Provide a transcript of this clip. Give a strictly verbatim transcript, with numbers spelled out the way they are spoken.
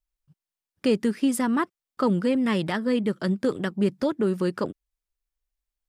Kể từ khi ra mắt, cổng game này đã gây được ấn tượng đặc biệt tốt đối với cộng